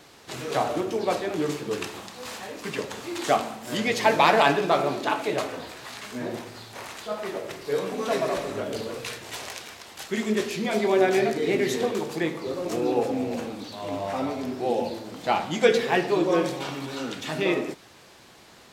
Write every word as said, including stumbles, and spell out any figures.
자, 이쪽으로 갈 때는 이렇게 돌리고. 그죠? 자, 이게 잘 말을 안 듣는다 그러면 짧게 잡고. 네. 짧게 잡고. 배운 항상 말하고. 그리고 이제 중요한 게 뭐냐면은 얘를 세우는 거 브레이크. 오. 아. 오. 자, 이걸 잘 또 이걸 자세히